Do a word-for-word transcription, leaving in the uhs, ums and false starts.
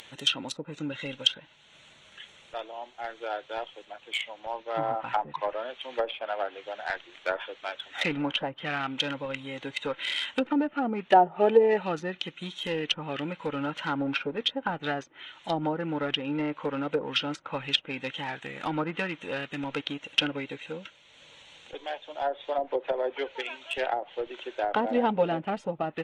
خدمت شما، صبحتون بخیر باشه. سلام، عرض ادب خدمت شما و همکارانتون و شنوندگان عزیز در خدمتتون. خیلی متشکرم جناب آقای دکتر. لطفاً بفرمایید در حال حاضر که پیک چهارم کرونا تموم شده چقدر از آمار مراجعین کرونا به اورژانس کاهش پیدا کرده؟ آماری دارید به ما بگید جناب آقای دکتر؟ خدمتتون عرض کنم با توجه به این که افرادی که در قدری هم بلندتر صحبت